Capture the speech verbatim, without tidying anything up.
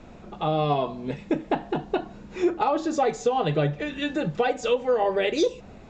Um, I was just like Sonic, like, the fight's over already?